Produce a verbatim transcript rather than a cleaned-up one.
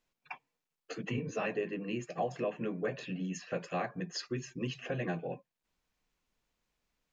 Zudem sei der demnächst auslaufende Wet-Lease-Vertrag mit Swiss nicht verlängert worden.